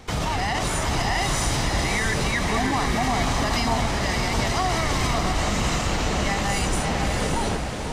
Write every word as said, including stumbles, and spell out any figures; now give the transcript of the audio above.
Yes, yes. Do your, do your one more, one more. Let me hold over there. Yeah, yeah. Oh, yeah, nice.